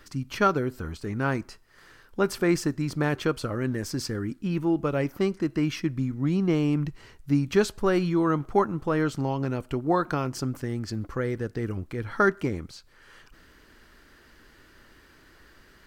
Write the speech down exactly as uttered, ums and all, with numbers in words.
each other Thursday night. Let's face it, these matchups are a necessary evil, but I think that they should be renamed the just play your important players long enough to work on some things and pray that they don't get hurt games.